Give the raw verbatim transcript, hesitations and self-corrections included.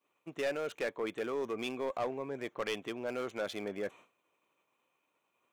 vinte anos que acoitelou o domingo a un home de corenta e un anos nas inmediacións